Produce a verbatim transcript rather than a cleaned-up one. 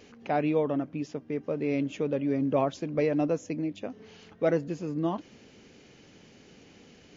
carry out on a piece of paper. They ensure that you endorse it by another signature, whereas this is not.